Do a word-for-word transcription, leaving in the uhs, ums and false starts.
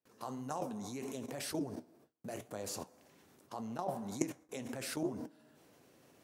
Han navngir en person. Merk hva jeg sa. Han navngir en person.